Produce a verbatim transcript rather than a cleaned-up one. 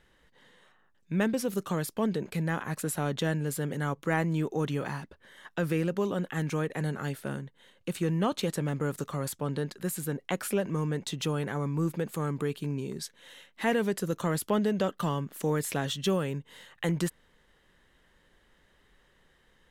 Members of The Correspondent can now access our journalism in our brand new audio app, available on Android and an iPhone. If you're not yet a member of The Correspondent, this is an excellent moment to join our movement for unbreaking news. Head over to thecorrespondent.com forward slash join and dis-